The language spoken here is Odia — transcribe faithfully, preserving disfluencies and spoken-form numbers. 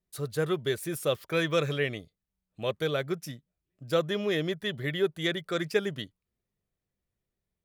ଦଶ ହଜାରରୁ ବେଶି ସବସ୍କ୍ରାଇବର ହେଲେଣି । ମତେ ଲାଗୁଚି ଯଦି ମୁଁ ଏମିତି ଭିଡିଓ ତିଆରି କରିଚାଲିବି